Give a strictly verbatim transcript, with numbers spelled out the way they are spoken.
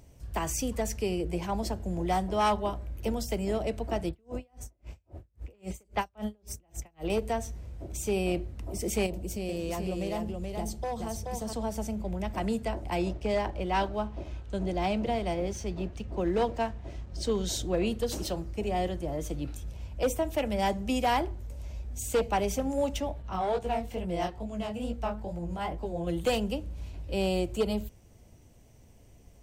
tacitas que dejamos acumulando agua. Hemos tenido épocas de lluvias, eh, se tapan los, las canaletas, se, se, se, se aglomeran, aglomeran las, hojas, las hojas, esas hojas hacen como una camita, ahí queda el agua donde la hembra de la Aedes aegypti coloca sus huevitos y son criaderos de Aedes aegypti. Esta enfermedad viral se parece mucho a otra enfermedad como una gripa, como, un mal, como el dengue, eh, tiene